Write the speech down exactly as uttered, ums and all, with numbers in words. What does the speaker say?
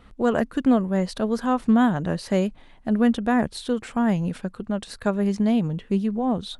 Well, I could not rest. I was half mad, I say, and went about, still trying if I could not discover his name and who he was.